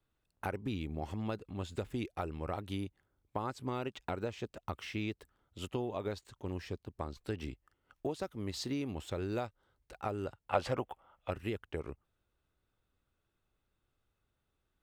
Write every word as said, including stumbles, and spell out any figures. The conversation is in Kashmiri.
عربی محمد مصطفی المراغی پانژھ مارچ ارداہ شیتھ تہٕ اکشیٖتھ زٕتووُہ اگست کُنوُہ شیتھ تہٕ پنژتأجی اوس اکھ مصری مصلح تہٕ الازہرُک ریکٹر۔